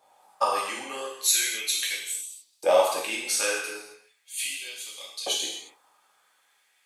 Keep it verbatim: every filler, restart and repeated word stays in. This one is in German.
Arjuna zögert zu kämpfen, da auf der Gegenseite viele Verwandte stehen.